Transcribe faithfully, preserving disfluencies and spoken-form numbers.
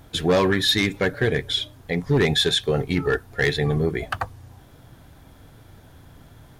It was well received by critics, including Siskel and Ebert praising the movie.